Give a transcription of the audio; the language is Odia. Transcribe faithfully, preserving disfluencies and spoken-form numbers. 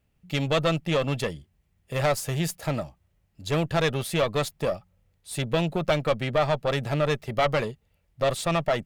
କିମ୍ବଦନ୍ତୀ ଅନୁଯାୟୀ ଏହା ସେହି ସ୍ଥାନ ଯେଉଁଠାରେ ଋଷି ଅଗସ୍ତ୍ୟ ଶିବଙ୍କୁ ତାଙ୍କ ବିବାହ ପରିଧାନରେ ଥିବାବେଳେ ଦର୍ଶନ ପାଇ